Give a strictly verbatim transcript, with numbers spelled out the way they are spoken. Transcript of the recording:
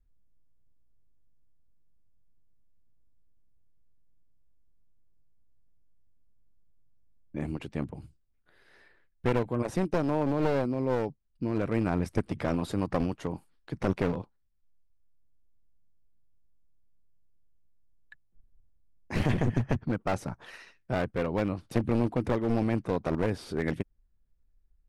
Es mucho tiempo. Pero con la cinta no, no le, no lo, no le arruina la estética, no se nota mucho. ¿Qué tal quedó? Me pasa. Ay, pero bueno, siempre uno encuentra algún momento, tal vez, en el